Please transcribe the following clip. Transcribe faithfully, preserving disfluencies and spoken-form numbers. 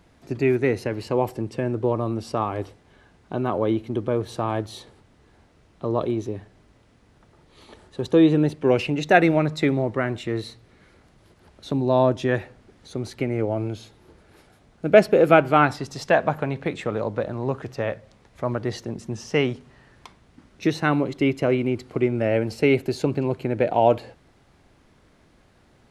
To do this every so often, turn the board on the side, and that way you can do both sides a lot easier. So still using this brush and just adding one or two more branches, some larger, some skinnier ones. The best bit of advice is to step back on your picture a little bit and look at it from a distance and see just how much detail you need to put in there, and see if there's something looking a bit odd.